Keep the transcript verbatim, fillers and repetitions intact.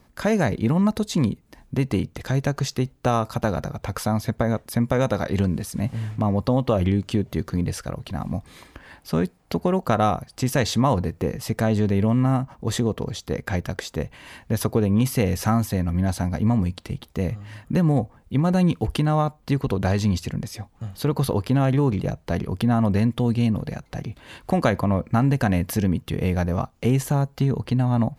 海外いろんな土地に出ていって開拓していった方々がたくさん先輩が先輩方がいるんですね。もともとは琉球っていう国ですから、沖縄もそういうところから小さい島を出て世界中でいろんなお仕事をして開拓して、でそこでに世さん世の皆さんが今も生きてきて、うん、でもいまだに沖縄っていうことを大事にしてるんですよ、うん、それこそ沖縄料理であったり沖縄の伝統芸能であったり、今回このなんでかね鶴見っていう映画ではエイサーっていう沖縄の